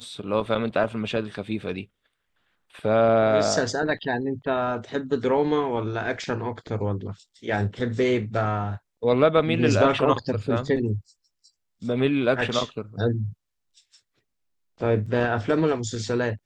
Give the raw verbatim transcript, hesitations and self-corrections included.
اللي هو فاهم، انت عارف المشاهد الخفيفة دي. ف لسه أسألك، يعني أنت تحب دراما ولا أكشن أكتر، ولا يعني تحب إيه يبقى والله بميل بالنسبة لك للاكشن أكتر اكتر، في فاهم. الفيلم؟ بميل للاكشن أكشن، اكتر. حلو. طيب، أفلام ولا مسلسلات؟